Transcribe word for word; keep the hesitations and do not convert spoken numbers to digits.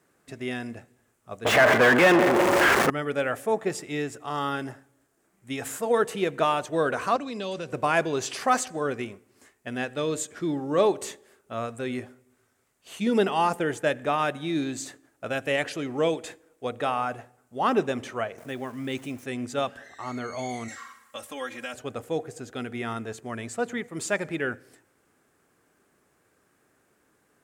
to the end of the chapter there again. Remember that our focus is on the authority of God's Word. How do we know that the Bible is trustworthy and that those who wrote, uh, the human authors that God used, uh, that they actually wrote what God wanted them to write? They weren't making things up on their own authority. That's what the focus is going to be on this morning. So let's read from Second Peter